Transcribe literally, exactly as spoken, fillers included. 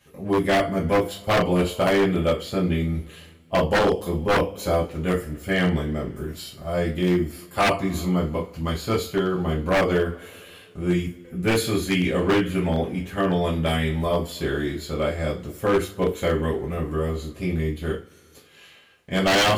we got my books published, I ended up sending a bulk of books out to different family members. I gave copies of my book to my sister, my brother. The this is the original Eternal Undying Love series that I had. The first books I wrote whenever I was a teenager. And I